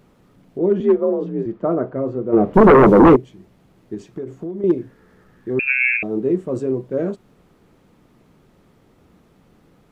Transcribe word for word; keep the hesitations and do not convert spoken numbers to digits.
Hoje vamos visitar a Casa da Natura novamente. Esse perfume eu andei fazendo o teste.